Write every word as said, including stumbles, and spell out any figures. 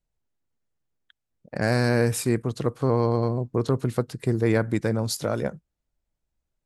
Eh sì, purtroppo, purtroppo il fatto è che lei abita in Australia.